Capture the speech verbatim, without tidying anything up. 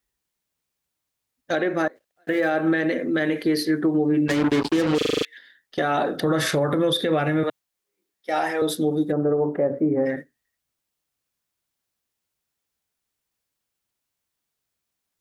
अरे भाई, अरे यार मैंने मैंने केसरी टू मूवी नहीं देखी है। मुझे क्या थोड़ा शॉर्ट में उसके बारे में बता, क्या है उस मूवी के अंदर, वो कैसी है?